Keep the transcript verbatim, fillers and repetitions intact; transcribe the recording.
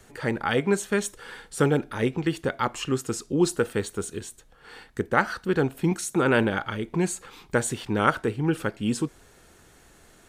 kein eigenes Fest, sondern eigentlich der Abschluss des Osterfestes ist. Gedacht wird an Pfingsten an ein Ereignis, das sich nach der Himmelfahrt Jesu